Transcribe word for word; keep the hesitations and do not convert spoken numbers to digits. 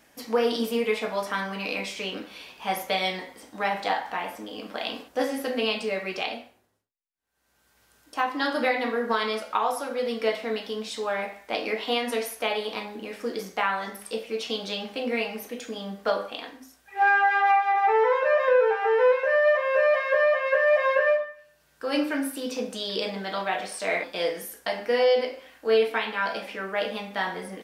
It's way easier to triple tongue when your Airstream has been revved up by singing and playing. This is something I do every day. Tap Knuckle Bear number one is also really good for making sure that your hands are steady and your flute is balanced if you're changing fingerings between both hands. Going from C to D in the middle register is a good way to find out if your right hand thumb isn't